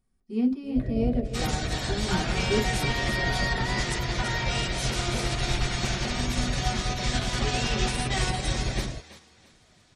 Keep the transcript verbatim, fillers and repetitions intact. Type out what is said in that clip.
The Indian Creative Tribe.